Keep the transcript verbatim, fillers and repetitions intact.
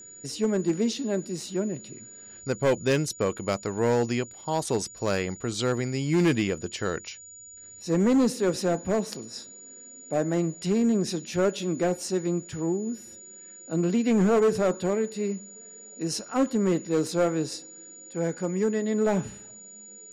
This human division and disunity. The Pope then spoke about the role the apostles play in preserving the unity of the Church. The ministry of the apostles, by maintaining the Church in God-saving truth and leading her with authority, is ultimately a service to her communion in love.